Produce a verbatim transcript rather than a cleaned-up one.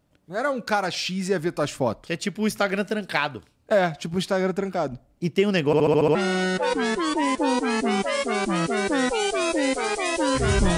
Não era um cara X e ia ver tuas fotos. Que é tipo o Instagram trancado. É, tipo o Instagram trancado. E tem um negócio...